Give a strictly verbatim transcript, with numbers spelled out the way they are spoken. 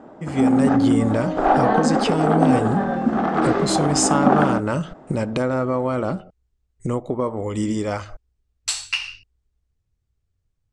Olivia Nagginda akoze kyamaanyi okusomesa abaana naddala abawala n'okubabuulirira.